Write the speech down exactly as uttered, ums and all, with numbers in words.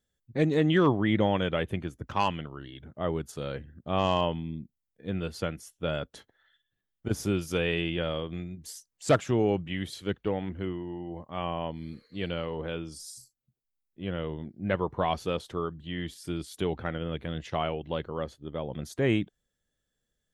And and your read on it, I think, is the common read, I would say, um, in the sense that this is a um, sexual abuse victim who, um, you know, has, you know, never processed her abuse, is still kind of in like in a childlike Arrested Development state.